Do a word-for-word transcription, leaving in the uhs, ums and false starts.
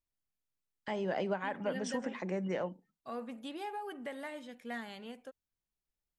ايوه ايوه، عار- ب- الكلام ده بشوف بقى. الحاجات دي او. اه بتجيبيها بقى وتدلعي شكلها، يعني هي